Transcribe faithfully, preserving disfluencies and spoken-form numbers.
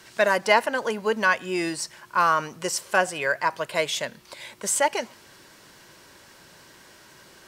But I definitely would not use um, this fuzzier application. The second